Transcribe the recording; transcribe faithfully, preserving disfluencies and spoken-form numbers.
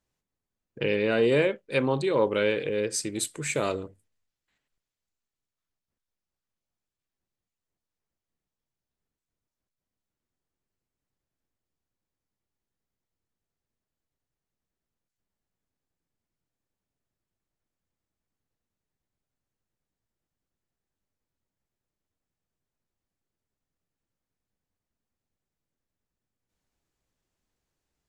É, aí é, é mão de obra, é, é serviço puxado.